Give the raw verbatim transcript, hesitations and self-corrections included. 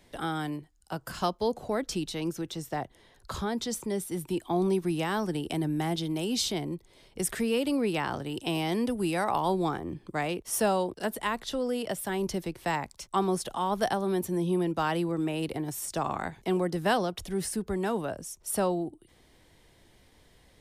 on a couple core teachings, which is that consciousness is the only reality and imagination is creating reality, and we are all one, right? So that's actually a scientific fact. Almost all the elements in the human body were made in a star and were developed through supernovas. So